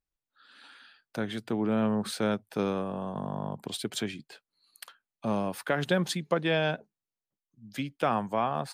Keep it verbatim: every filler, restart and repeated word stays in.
Takže to budeme muset uh, prostě přežít. Uh, v každém případě vítám vás